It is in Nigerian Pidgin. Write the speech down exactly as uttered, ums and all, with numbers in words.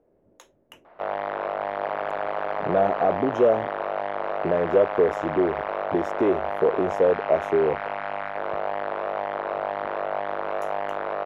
Na Abuja Naija Presido dey stay for inside Aso Rock.